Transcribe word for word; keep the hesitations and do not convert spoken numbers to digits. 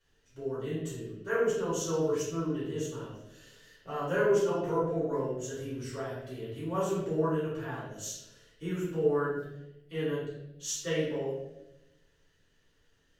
bored into. There was no silver spoon in his mouth. Uh, there was no purple robes that he was wrapped in. He wasn't born in a palace. He was born in a stable